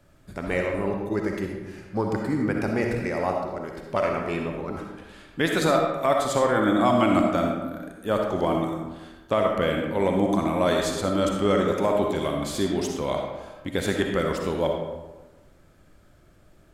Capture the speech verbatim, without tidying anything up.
Mutta meillä on ollut kuitenkin monta kymmentä metriä latua nyt parina viime vuonna. Mistä sä, Aksa Sorjonen, ammennat tämän jatkuvan tarpeen olla mukana lajissa? Sä myös pyörität Latutilanne-sivustoa, mikä sekin perustuu